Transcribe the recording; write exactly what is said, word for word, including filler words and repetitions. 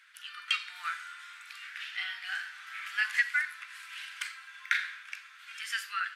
You could put more. And uh, black pepper. This is what